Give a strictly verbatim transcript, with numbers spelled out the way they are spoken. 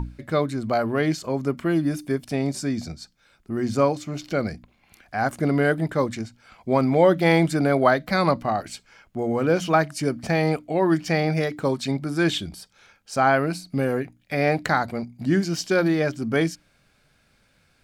coaches by race over the previous fifteen seasons. The results were stunning. African-American coaches won more games than their white counterparts, but were less likely to obtain or retain head coaching positions. Cyrus, Mary, and Cochran used the study as the basis